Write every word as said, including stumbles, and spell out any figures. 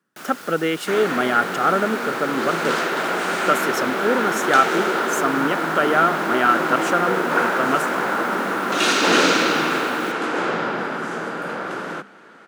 प्रदेशे मया चारणं कृतं वर्तते। तस्य सम्पूर्णस्यापि सम्यक्तया मया दर्शनं कृतमस्ति।